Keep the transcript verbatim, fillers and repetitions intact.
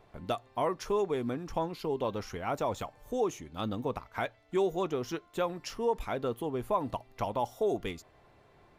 的，而车尾门窗受到的水压较小，或许呢能够打开，又或者是将车牌的座位放倒，找到后备。